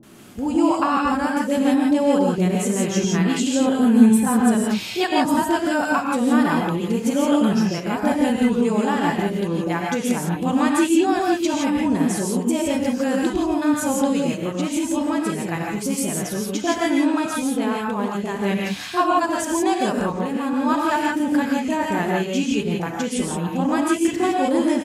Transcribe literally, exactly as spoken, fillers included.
Puiu a apărat de mai multe ori interesele jurnaliștilor în instanță. Ea constată că acționarea autorităților în judecată pentru violarea dreptului de acces la informații nu ar fi cea mai bună soluție, pentru că după un an sau doi de proces, informațiile care fuseseră solicitate nu mai sunt de actualitate. Avocata spune că problema nu ar fi atât în calitatea legii privind accesul la informații, cât mai curând